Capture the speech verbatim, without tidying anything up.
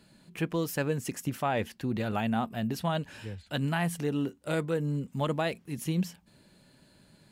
triple seven sixty-five to their lineup. And this one, yes. a nice little urban motorbike, it seems.